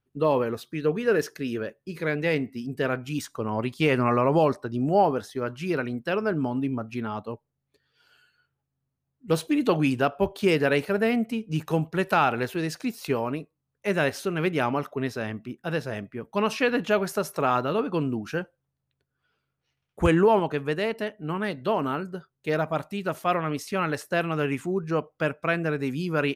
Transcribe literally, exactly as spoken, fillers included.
dove lo spirito guida descrive i credenti interagiscono o richiedono a loro volta di muoversi o agire all'interno del mondo immaginato. Lo spirito guida può chiedere ai credenti di completare le sue descrizioni ed adesso ne vediamo alcuni esempi. Ad esempio, conoscete già questa strada? Dove conduce? Quell'uomo che vedete non è Donald, che era partito a fare una missione all'esterno del rifugio per prendere dei viveri